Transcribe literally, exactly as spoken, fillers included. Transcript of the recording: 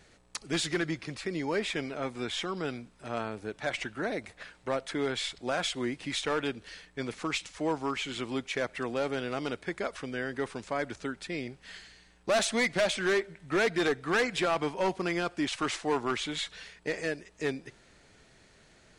This is going to be a continuation of the sermon uh, that Pastor Greg brought to us last week. He started in the first four verses of Luke chapter eleven, and I'm going to pick up from there and go from five to thirteen. Last week, Pastor Greg did a great job of opening up these first four verses, and, and